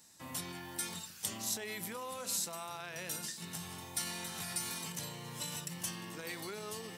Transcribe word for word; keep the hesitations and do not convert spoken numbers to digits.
Save your sighs, they will